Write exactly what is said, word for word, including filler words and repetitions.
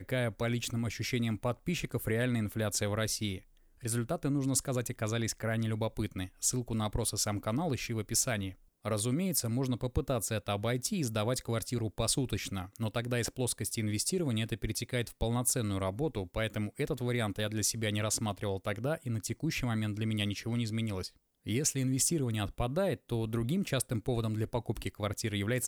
Какая по личным ощущениям подписчиков реальная инфляция в России? Результаты, нужно сказать, оказались крайне любопытны. Ссылку на опрос и сам канал ищи в описании. Разумеется, можно попытаться это обойти и сдавать квартиру посуточно, но тогда из плоскости инвестирования это перетекает в полноценную работу, поэтому этот вариант я для себя не рассматривал тогда, и на текущий момент для меня ничего не изменилось. Если инвестирование отпадает, то другим частым поводом для покупки квартиры является